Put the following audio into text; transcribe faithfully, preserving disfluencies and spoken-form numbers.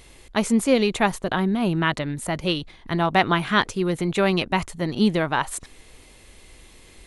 "I sincerely trust that I may, madam," said he, "and I'll bet my hat he was enjoying it better than either of us."